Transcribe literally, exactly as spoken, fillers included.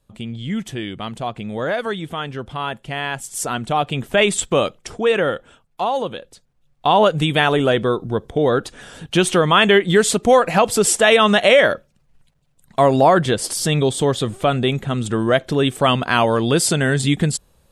talking YouTube. I'm talking wherever you find your podcasts. I'm talking Facebook, Twitter, all of it. All at the Valley Labor Report. Just a reminder, your support helps us stay on the air. Our largest single source of funding comes directly from our listeners. You can